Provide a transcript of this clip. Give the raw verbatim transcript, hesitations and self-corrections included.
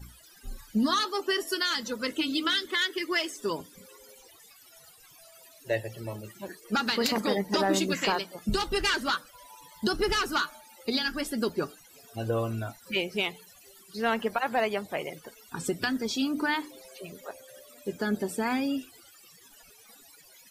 Nuovo personaggio, perché gli manca anche questo. Dai, facciamo un va bene, let's go. Doppio cinque stelle. Doppio Kazuha. Doppio Kazuha. Eliana, questo è doppio. Madonna. Sì, sì. Ci sono anche Barbara e Yanfei dentro. A settantacinque. cinque. settantasei.